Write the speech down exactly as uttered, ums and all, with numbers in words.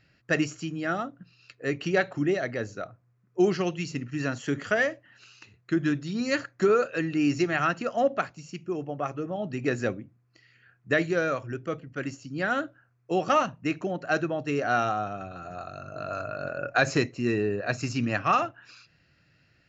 palestinien euh, qui a coulé à Gaza. Aujourd'hui, ce n'est plus un secret que de dire que les Émiratis ont participé au bombardement des Gazaouis. D'ailleurs, le peuple palestinien aura des comptes à demander à, à, cette, à ces Émirats